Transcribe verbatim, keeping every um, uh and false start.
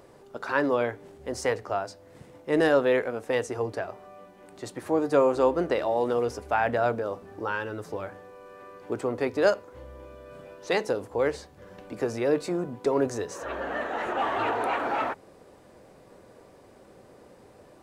a kind lawyer, and Santa Claus in the elevator of a fancy hotel. Just before the doors opened, they all noticed a five dollar bill lying on the floor. Which one picked it up? Santa, of course, because the other two don't exist.